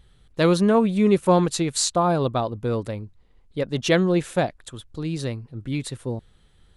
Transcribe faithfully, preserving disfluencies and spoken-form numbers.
There was no uniformity of style about the building, yet the general effect was pleasing and beautiful.